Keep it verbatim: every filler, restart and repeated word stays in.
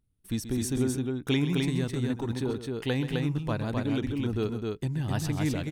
ഫിസ്പേസുകൾ clean ചെയ്യാത്തതിനെക്കുറിച്ച് client പരാതികൾ ലഭിക്കുന്നത് എന്നെ ആശങ്കയിലാക്കി.